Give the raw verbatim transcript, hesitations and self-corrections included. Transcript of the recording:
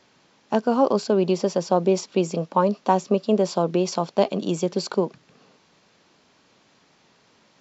alcohol also reduces A sorbet's freezing point thus making the sorbet softer and easier to scoop